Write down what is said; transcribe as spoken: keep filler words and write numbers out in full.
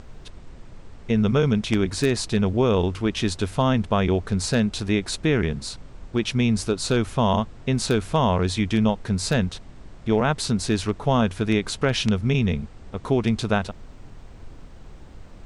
In the moment you exist in a world which is defined by your consent to the experience, which means that so far, insofar as you do not consent, your absence is required for the expression of meaning, according to that